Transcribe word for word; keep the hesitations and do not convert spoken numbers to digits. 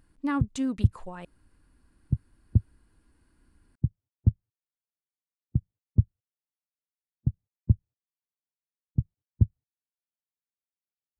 Now do be quiet.